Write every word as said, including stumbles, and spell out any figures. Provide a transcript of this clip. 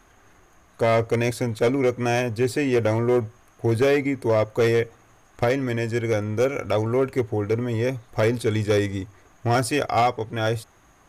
का कनेक्शन चालू रखना है। जैसे ये डाउनलोड हो जाएगी तो आपका ये फाइल मैनेजर के अंदर डाउनलोड के फोल्डर में ये फाइल चली जाएगी। वहाँ से आप अपने